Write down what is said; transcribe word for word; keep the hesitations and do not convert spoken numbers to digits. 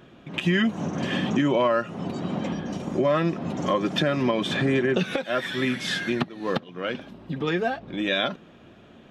Q, you are one of the ten most hated athletes in the world, right? You believe that? Yeah.